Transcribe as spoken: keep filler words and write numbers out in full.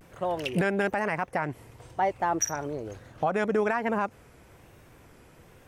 คลองเลยเดินเดินไปทางไหนครับอาจารย์ไปตามทางนี่อยู่อ๋อเดินไปดูก็ได้ใช่ไหมครับ